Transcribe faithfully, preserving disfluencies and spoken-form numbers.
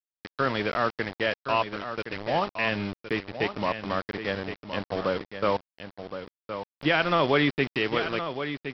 currently that aren't going to get offers that they want, and basically take them off the market again and, and hold out. So and hold out. So yeah, I don't know. What do you think, Dave? What, like, what do you think?